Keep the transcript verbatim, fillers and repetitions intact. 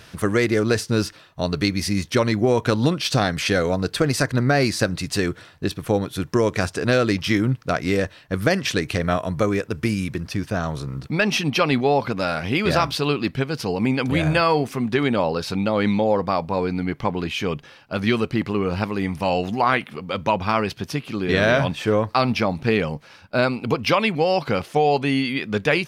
For radio listeners, on the B B C's Johnny Walker lunchtime show on the twenty-second of May seventy-two, this performance was broadcast in early June that year, eventually came out on Bowie at the Beeb in two thousand. Mentioned Johnny Walker there. He was yeah. absolutely pivotal. I mean, we yeah. know from doing all this and knowing more about Bowie than we probably should, uh, the other people who were heavily involved, like Bob Harris particularly, yeah, on, sure. and John Peel. Um, but Johnny Walker, for the, the date